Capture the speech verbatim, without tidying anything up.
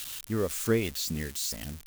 "You're afraid," sneered Sam.